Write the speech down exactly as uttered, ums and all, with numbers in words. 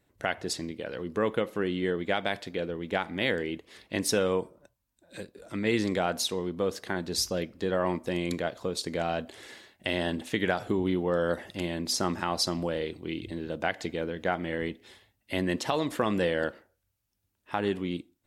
practicing together. We broke up for a year. We got back together. We got married. And so uh, amazing God story. We both kind of just like did our own thing, got close to God, and figured out who we were. And somehow, some way, we ended up back together, got married. And then tell them from there, how did we